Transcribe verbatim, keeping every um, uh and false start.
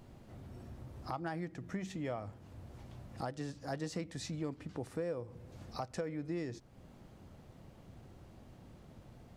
I'm not here to preach to y'all. I just, I just hate to see young people fail. I'll tell you this.